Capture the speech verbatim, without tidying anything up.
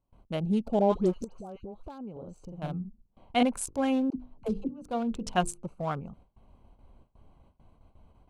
Then he called his disciple Famulus to him and explained that he was going to test the formula.